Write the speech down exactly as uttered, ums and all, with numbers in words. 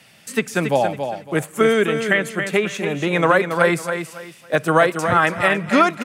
Involved, involved with food and transportation and being in the right place at the right time, and good